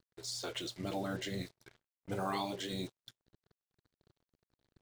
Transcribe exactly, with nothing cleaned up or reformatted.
such as metallurgy, mineralogy,